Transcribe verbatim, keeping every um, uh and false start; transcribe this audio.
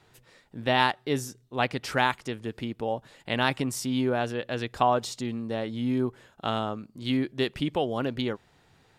that is like attractive to people. And I can see you as a as a college student that you um you that people want to be a